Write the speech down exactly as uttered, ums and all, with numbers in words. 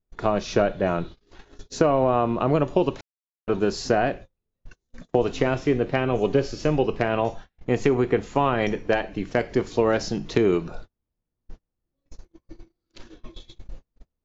cause shutdown. So um, I'm going to pull the panel out of this set, pull the chassis in the panel, we'll disassemble the panel, and see if we can find that defective fluorescent tube.